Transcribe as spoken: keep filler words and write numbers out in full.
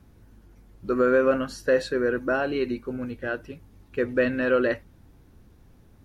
dove avevano steso i verbali ed i comunicati che vennero letti